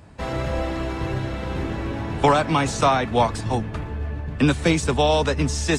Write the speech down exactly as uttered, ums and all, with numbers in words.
For at my side walks hope, in the face of all that insists